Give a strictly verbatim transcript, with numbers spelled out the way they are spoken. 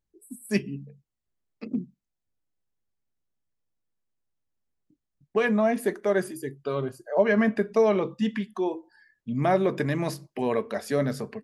Sí. Bueno, hay sectores y sectores. Obviamente todo lo típico y más lo tenemos por ocasiones o por